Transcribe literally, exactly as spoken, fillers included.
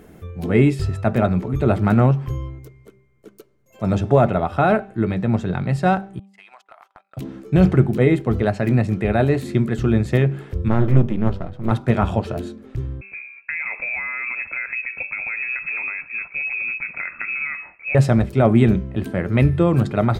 Como veis, se está pegando un poquito las manos. Cuando se pueda trabajar, lo metemos en la mesa y seguimos trabajando. No os preocupéis porque las harinas integrales siempre suelen ser más glutinosas, más pegajosas. Ya se ha mezclado bien el fermento, nuestra masa